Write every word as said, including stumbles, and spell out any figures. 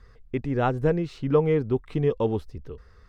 এটি রাজধানী শিলংয়ের দক্ষিণে অবস্থিত।